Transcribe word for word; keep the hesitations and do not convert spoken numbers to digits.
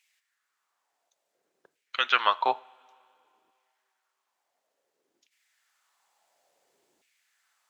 그건 좀 많고.